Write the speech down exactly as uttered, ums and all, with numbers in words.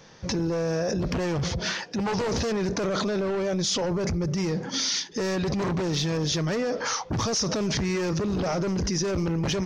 البلاي اوف. الموضوع الثاني اللي تطرقنا له هو يعني الصعوبات الماديه اللي تمر بها الجمعيه، وخاصه في ظل عدم التزام المجمع